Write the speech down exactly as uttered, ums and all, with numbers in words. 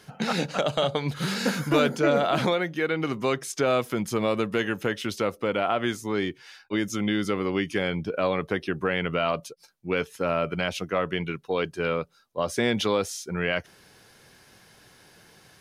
um, but uh, I want to get into the book stuff and some other bigger picture stuff. But uh, obviously, we had some news over the weekend I want to pick your brain about with uh, the National Guard being deployed to Los Angeles and react.